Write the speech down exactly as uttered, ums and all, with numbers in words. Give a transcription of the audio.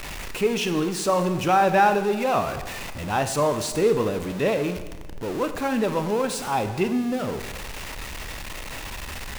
Occasionally saw him drive out of the yard, and I saw the stable every day, but what kind of a horse I didn't know.